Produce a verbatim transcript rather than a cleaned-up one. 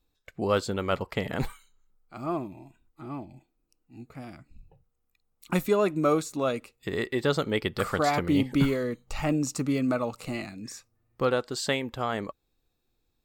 was in a metal can. Oh, oh, okay. I feel like most like it, it doesn't make a difference to me. Crappy beer tends to be in metal cans. But at the same time,